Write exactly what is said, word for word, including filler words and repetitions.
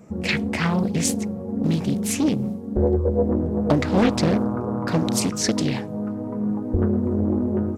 Kakao ist Medizin. Und heute kommt sie zu dir.